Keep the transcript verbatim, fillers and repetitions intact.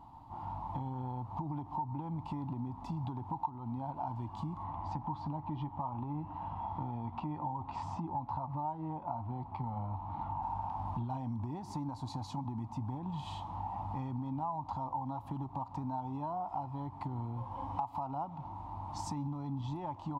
euh, pour les problèmes que les Métis de l'époque coloniale a vécu. C'est pour cela que j'ai parlé euh, que on, si on travaille avec euh, l'A M B, c'est une association des Métis belges, et maintenant on, on a fait le partenariat avec euh, AFALAB, c'est une O N G à qui on